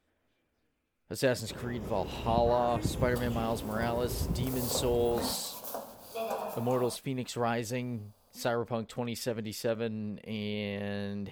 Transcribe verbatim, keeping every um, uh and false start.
Assassin's Creed Valhalla, Spider-Man Miles Morales, Demon's Souls, Immortals Phoenix Rising, Cyberpunk twenty seventy-seven, and